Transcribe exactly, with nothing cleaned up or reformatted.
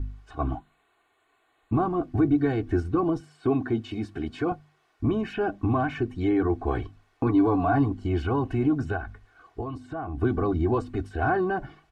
слону. Мама выбегает из дома с сумкой через плечо. Миша машет ей рукой. У него маленький желтый рюкзак. Он сам выбрал его специально